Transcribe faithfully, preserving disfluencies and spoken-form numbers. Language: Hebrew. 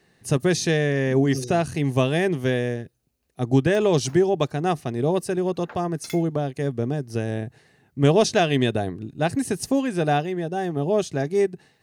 צפה שהוא יפתח עם ורן ואגודלו, שבירו בכנף. אני לא רוצה לראות עוד פעם את ספורי בהרכב, באמת, זה מראש להרים ידיים. להכניס את ספורי זה להרים ידיים מראש, להגיד,